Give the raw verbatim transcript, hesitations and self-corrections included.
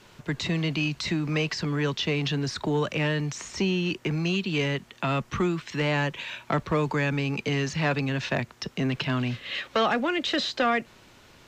Opportunity to make some real change in the school and see immediate uh, proof that our programming is having an effect in the county. Well, I want to just start